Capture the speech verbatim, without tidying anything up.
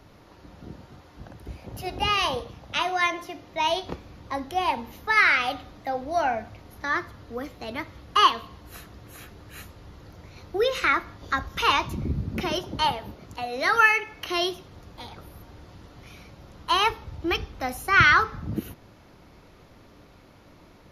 Today, I want to play a game. Find the word starts with letter F. We have uppercase F and lowercase f. F makes the sound